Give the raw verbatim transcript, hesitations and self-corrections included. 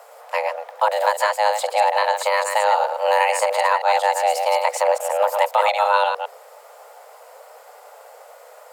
Od dvacátého třetího ledna do třináctého února, když jsem předával pojeřáci listiny, tak jsem se moc nepohyboval.